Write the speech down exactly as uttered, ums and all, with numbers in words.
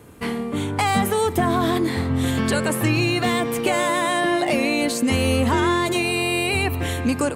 Ezután csak a szívet kell, és néhány év, mikor